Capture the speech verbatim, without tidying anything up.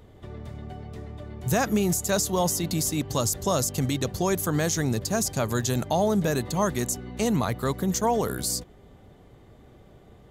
That means TestWell C T C plus plus can be deployed for measuring the test coverage in all embedded targets and microcontrollers.